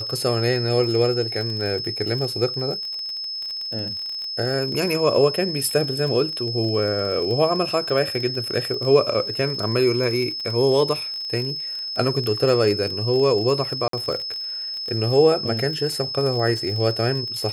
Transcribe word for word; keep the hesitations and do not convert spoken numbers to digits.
القصة الأولانية إن هو الولد اللي كان بيكلمها صديقنا ده. امم آه، يعني هو هو كان بيستهبل زي ما قلت، وهو وهو عمل حركة بايخة جدا في الآخر. هو كان عمال يقول لها إيه، هو واضح تاني. أنا كنت قلت لها بقى إيه ده، إن هو وبرضه أحب أعرف رأيك، إن هو ما امم كانش لسه مقرر هو عايز إيه. هو تمام صح،